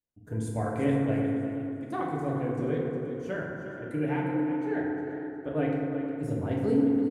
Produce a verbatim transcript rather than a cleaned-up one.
Couldn't spark it. Like, TikTok is not gonna do it. Sure. Could it happen? Sure. But like, is it likely?